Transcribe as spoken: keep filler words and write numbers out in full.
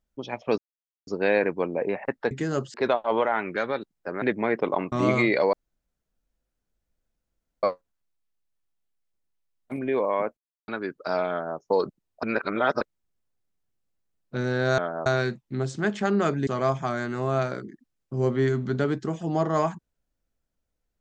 مش عارف راس غارب ولا ايه، حته كده بس. كده عباره عن جبل تمام بميه القمر، اه. يجي اوقات رملي واوقات انا بيبقى فاضي. كنا كنا آه، ما سمعتش عنه قبل صراحة، يعني هو هو بي... ده بتروحوا مرة واحدة